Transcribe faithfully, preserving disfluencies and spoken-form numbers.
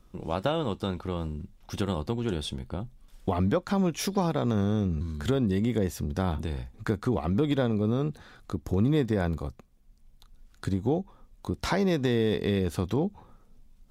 와닿은 어떤 그런 구절은 어떤 구절이었습니까? 완벽함을 추구하라는 음. 그런 얘기가 있습니다. 네. 그러니까 그 완벽이라는 거는 그 본인에 대한 것, 그리고 그 타인에 대해서도